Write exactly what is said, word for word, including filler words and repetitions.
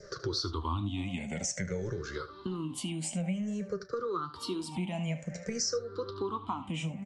posedovanje jedrskega orožja. Lunci v Sloveniji podporil akcijo zbiranja podpisov v podporo papežu.